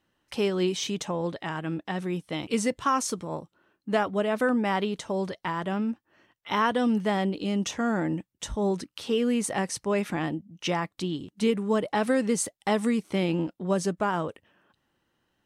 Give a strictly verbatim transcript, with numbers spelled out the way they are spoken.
Kaylee, she told Adam everything. Is it possible that whatever Maddie told Adam, Adam then in turn told Kaylee's ex-boyfriend, Jack D? Did whatever this everything was about